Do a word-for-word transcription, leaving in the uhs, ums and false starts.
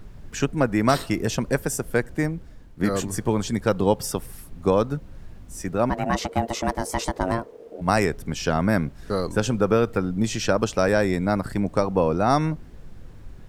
פשוט מדהימה, כי יש שם אפס אפקטים, והיא פשוט סיפור שנקרא Drops of God, סדרה מדהימה שכם אתה שומע את הנושא שאתה אומר. מאיית, משעמם. זה שמדברת על מישהי שאבא שלה היה היינן הכי מוכר בעולם,